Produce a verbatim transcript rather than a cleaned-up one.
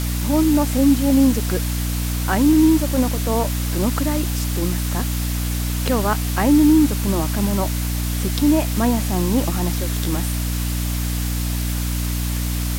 日本の先住民族アイヌ民族のことをどのくらい知っていますか？今日はアイヌ民族の若者関根摩耶さんにお話を聞きます。